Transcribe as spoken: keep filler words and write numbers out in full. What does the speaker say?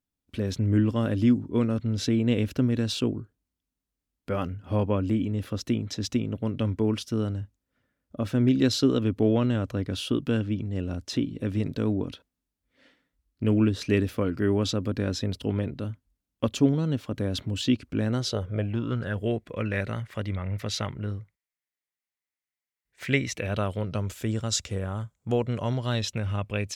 Pladsen myldrer af liv under den sene eftermiddagssol. Børn hopper leende fra sten til sten rundt om bålstederne, og familier sidder ved bordene og drikker sødbærvin eller te af vinterurt. Nogle slettefolk øver sig på deres instrumenter, og tonerne fra deres musik blander sig med lyden af råb og latter fra de mange forsamlede. Flest er der rundt om Feras kærre, hvor den omrejsende har bredt